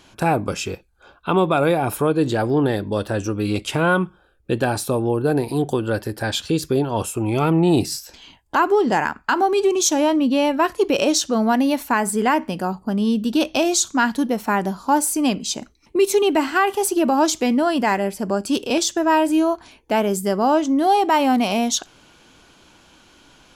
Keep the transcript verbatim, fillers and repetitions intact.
تر باشه. اما برای افراد جوان با تجربه کم به دست آوردن این قدرت تشخیص به این آسونی هم نیست. قبول دارم، اما میدونی شایان میگه وقتی به عشق به عنوان یه فضیلت نگاه کنی دیگه عشق محدود به فرد خاصی نمیشه. میتونی به هر کسی که باهاش به نوعی در ارتباطی عشق بورزی و در ازدواج نوع بیان عشق